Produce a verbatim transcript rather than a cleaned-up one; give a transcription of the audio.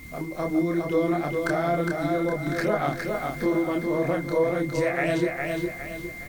am abuuri doona ab kaaral iyo wa bikra toruman o ragga wara jecel